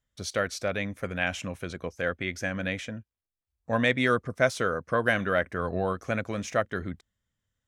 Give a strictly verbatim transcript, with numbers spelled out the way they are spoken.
to start studying for the National Physical Therapy Examination. Or maybe you're a professor, a program director, or clinical instructor who